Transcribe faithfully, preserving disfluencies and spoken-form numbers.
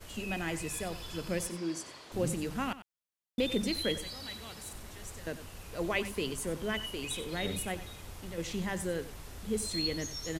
humanize yourself to the person who's causing you harm. Make a difference. Like, oh my God, this is just a, a white face or a black face, right? It's like, you know, she has a history and a, and